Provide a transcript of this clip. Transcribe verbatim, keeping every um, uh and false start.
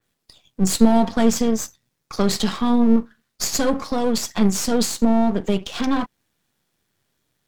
In small places, close to home, so close and so small that they cannot